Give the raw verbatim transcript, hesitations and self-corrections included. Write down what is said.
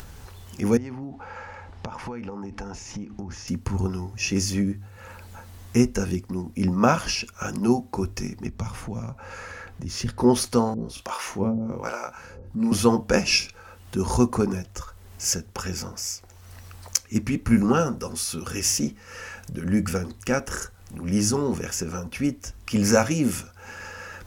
Et voyez-vous, parfois il en est ainsi aussi pour nous. Jésus est avec nous, il marche à nos côtés, mais parfois des circonstances, parfois voilà, nous empêchent de reconnaître cette présence. Et puis plus loin dans ce récit de Luc vingt-quatre, nous lisons au verset vingt-huit qu'ils arrivent